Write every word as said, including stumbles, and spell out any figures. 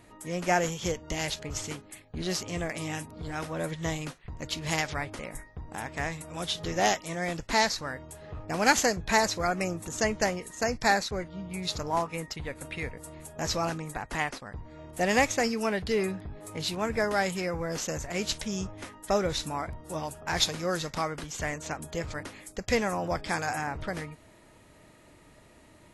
You ain't got to hit dash P C. You just enter in, you know, whatever name that you have right there. Okay, and once you do that, enter in the password. Now, when I say password, I mean the same thing, same password you use to log into your computer. That's what I mean by password. Then the next thing you want to do is you want to go right here where it says H P PhotoSmart. Well, actually, yours will probably be saying something different, depending on what kind of uh, printer you